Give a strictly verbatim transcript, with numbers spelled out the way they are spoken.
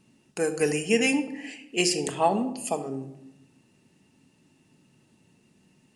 Begelieding is yn hannen fan in